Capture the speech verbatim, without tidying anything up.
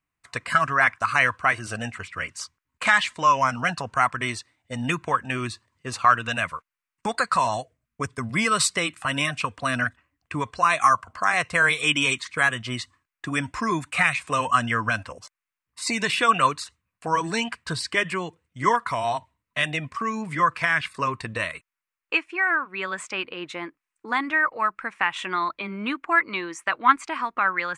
to counteract the higher prices and interest rates. Cash flow on rental properties in Newport News is harder than ever. Book a call with the Real Estate Financial Planner to apply our proprietary eighty-eight strategies to improve cash flow on your rentals. See the show notes for a link to schedule your call and improve your cash flow today. If you're a real estate agent, lender, or professional in Newport News that wants to help our real estate